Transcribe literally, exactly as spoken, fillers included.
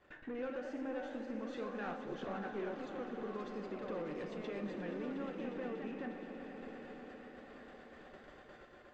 Melhor σήμερα στους δημοσιογράφους. Ο αναπληρωτής πρωθυπουργός της Βικτόριας, James Merlino, είπε ότι ήταν